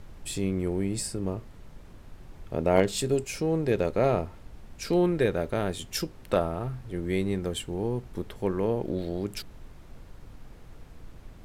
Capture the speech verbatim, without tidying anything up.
싱有意思吗? 아, 날씨도 추운데다가 추운데다가 아주 춥다. 原因的说不透露无